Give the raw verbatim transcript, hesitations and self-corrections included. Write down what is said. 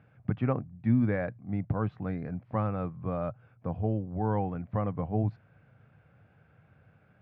But you don't do that, me personally, in front of uh, the whole world, in front of the whole